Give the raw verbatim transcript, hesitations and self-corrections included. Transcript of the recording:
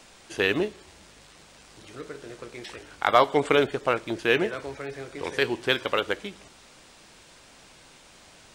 quince eme? Yo no pertenezco al quince eme. ¿Ha dado conferencias para el quince eme? He dado conferencias en el quince eme. Entonces usted el que aparece aquí.